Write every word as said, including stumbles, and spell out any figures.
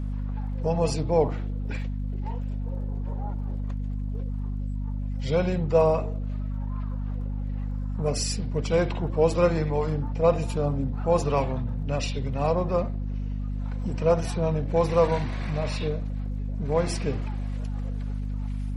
Pomozi Bog. Želim da vas u početku pozdravim ovim tradicionalnim pozdravom našeg naroda i tradicionalnim pozdravom naše vojske.